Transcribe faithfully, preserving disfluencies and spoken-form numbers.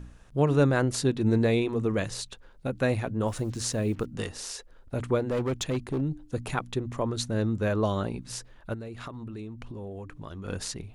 One of them answered in the name of the rest that they had nothing to say but this, that when they were taken, the captain promised them their lives, and they humbly implored my mercy.